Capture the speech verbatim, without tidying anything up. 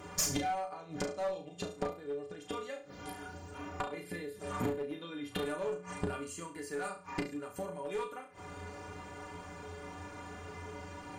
ya han tratado muchas partes de nuestra historia. A veces, dependiendo del historiador, la visión que se da es de una forma o de otra.